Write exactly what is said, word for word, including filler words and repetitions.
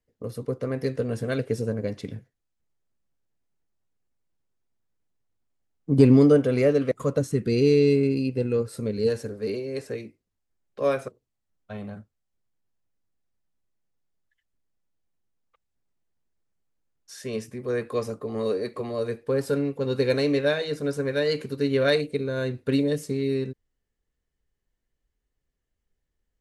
los supuestamente internacionales que se hacen acá en Chile. Y el mundo en realidad del B J C P y de los sommeliers de cerveza y toda esa vaina. Sí, ese tipo de cosas, como, eh, como después son cuando te ganáis medallas, son esas medallas que tú te lleváis, que las imprimes y